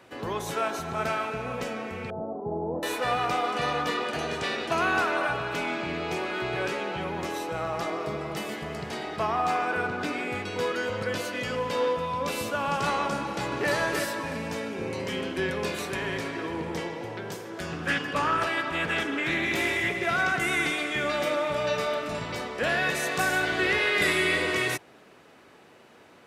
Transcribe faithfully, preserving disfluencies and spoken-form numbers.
Rosas para un rosa, para ti por cariñosa, para ti por preciosa, es un humilde obsequio de parte de mi cariño, es para ti.